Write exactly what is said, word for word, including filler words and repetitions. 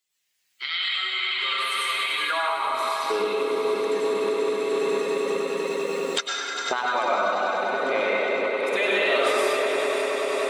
De acuerdo.